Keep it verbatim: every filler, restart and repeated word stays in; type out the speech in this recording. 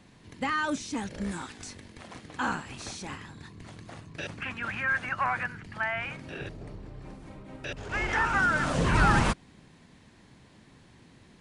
Thou shalt not. I shall. Can you hear the organs play? The Emperor's fury!